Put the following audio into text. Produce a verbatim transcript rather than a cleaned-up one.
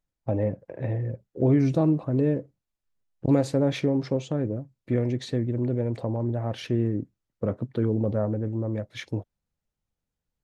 Hani e, o yüzden hani bu mesela şey olmuş olsaydı bir önceki sevgilimde benim tamamıyla her şeyi bırakıp da yoluma devam edebilmem yaklaşık